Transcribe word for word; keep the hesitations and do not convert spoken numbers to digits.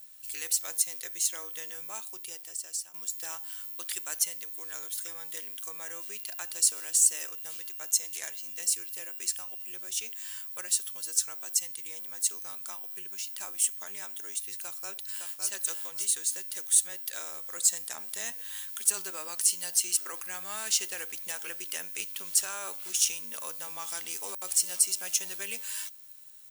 იკვლევს პაციენტების რაოდენობა ხუთი ათას სამოცდაოთხი პაციენტი მკურნალობს დღევანდელი მდგომარეობით, ათას ორასი ოცდამეტი პაციენტი არის ინტენსიური თერაპიის განყოფილებაში, ორასი ოთხმოცდაცხრა პაციენტი რეანიმაციულ განყოფილებაში, თავისუფალი ამ დროისთვის გახლავთ საწოლფონდის ოცდათექვსმეტ პროცენტამდე. გრძელდება ვაქცინაციის პროგრამა შედარებით ნაკლები ტემპით, თუმცა გუშინ ოდნავ მაღალი იყო ვაქცინაციის მაჩვენებელი.